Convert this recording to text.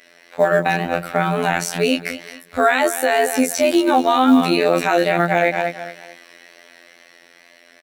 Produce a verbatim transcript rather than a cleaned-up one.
Porter Bennett of Chrome last week. Perez says he's taking a long view of how the Democratic